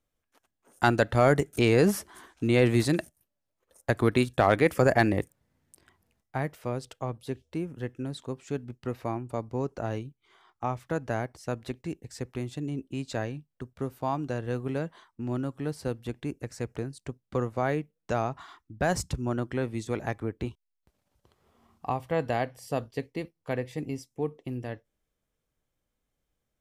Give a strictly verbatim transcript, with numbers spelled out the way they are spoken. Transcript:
and the third is near vision acuity target for the N A T. At first, objective retinoscope should be performed for both eye. After that, subjective acceptation in each eye to perform the regular monocular subjective acceptance to provide the best monocular visual acuity. After that, subjective correction is put in the